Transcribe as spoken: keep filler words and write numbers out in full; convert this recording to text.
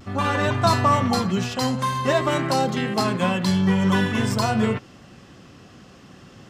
quarenta palmos do chão, levantar devagarinho, não pisar meu